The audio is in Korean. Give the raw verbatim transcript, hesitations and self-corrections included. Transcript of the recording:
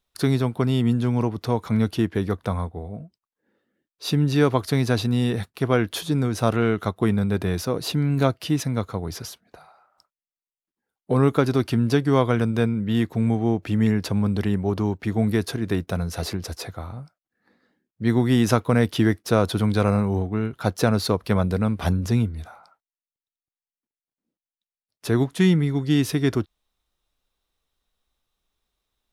박정희 정권이 민중으로부터 강력히 배격당하고 심지어 박정희 자신이 핵개발 추진 의사를 갖고 있는 데 대해서 심각히 생각하고 있었습니다. 오늘까지도 김재규와 관련된 미 국무부 비밀 전문들이 모두 비공개 처리돼 있다는 사실 자체가 미국이 이 사건의 기획자, 조종자라는 의혹을 갖지 않을 수 없게 만드는 반증입니다. 제국주의 미국이 세계 도